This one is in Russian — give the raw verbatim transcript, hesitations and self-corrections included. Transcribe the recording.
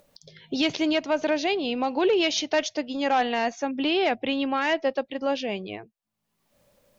Если нет возражений, могу ли я считать, что Генеральная Ассамблея принимает это предложение?